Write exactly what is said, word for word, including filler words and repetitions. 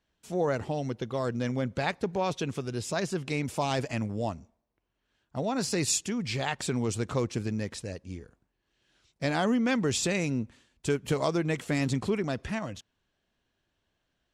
four at home at the Garden, then went back to Boston for the decisive Game five and won. I want to say Stu Jackson was the coach of the Knicks that year. And I remember saying to, to other Knicks fans, including my parents,